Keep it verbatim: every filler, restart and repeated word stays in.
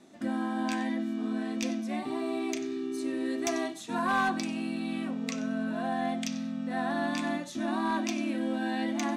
God for the day to the trolley wood, the trolley wood.